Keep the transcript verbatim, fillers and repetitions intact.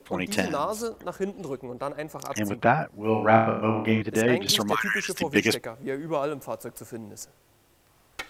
twenty ten. Und diese Nase nach hinten drücken und dann einfach abziehen. And with that, we'll wrap up the game today. Just a reminder, it's the biggest. Wie er überall im Fahrzeug zu finden ist.